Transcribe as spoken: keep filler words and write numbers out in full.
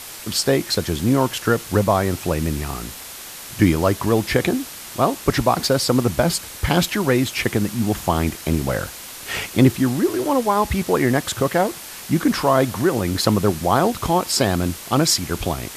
of steaks such as New York strip, ribeye, and filet mignon. Do you like grilled chicken? Well, ButcherBox has some of the best pasture-raised chicken that you will find anywhere. And if you really want to wow people at your next cookout, you can try grilling some of their wild-caught salmon on a cedar plank.